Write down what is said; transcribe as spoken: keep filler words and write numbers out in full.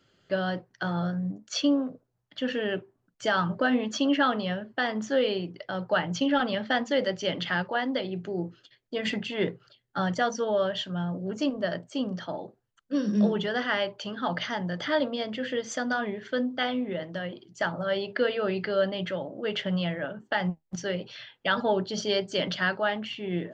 个嗯青就是讲关于青少年犯罪呃管青少年犯罪的检察官的一部电视剧，呃叫做什么无尽的尽头。我嗯嗯觉得还挺好看的，它里面就是相当于分单元的讲了一个又一个那种未成年人犯罪，然后这些检察官去